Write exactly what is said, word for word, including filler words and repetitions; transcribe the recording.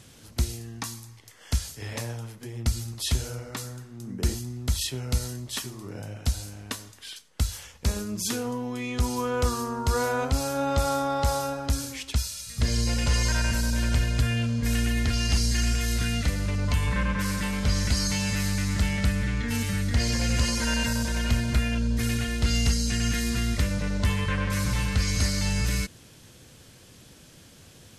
have been turned, been turned to rags, and so we were rushed.